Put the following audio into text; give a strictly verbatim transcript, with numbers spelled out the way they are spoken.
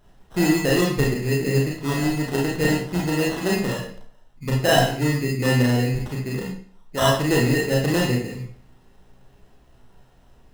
Betul.